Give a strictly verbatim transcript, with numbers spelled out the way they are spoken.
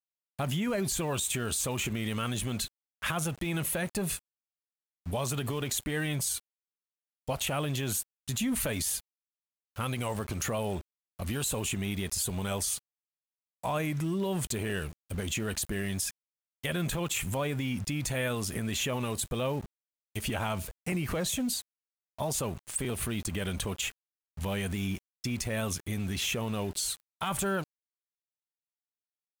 Have you outsourced your social media management? Has it been effective? Was it a good experience? What challenges did you face handing over control of your social media to someone else? I'd love to hear about your experience. Get in touch via the details in the show notes below if you have any questions. Also, feel free to get in touch via the details in the show notes after